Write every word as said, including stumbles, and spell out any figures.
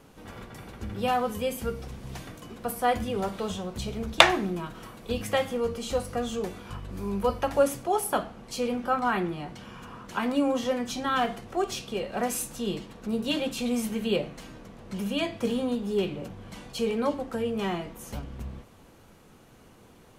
Я вот здесь вот посадила тоже вот черенки у меня. И, кстати, вот еще скажу, вот такой способ черенкования, они уже начинают почки расти недели через две, две-три недели. Черенок укореняется.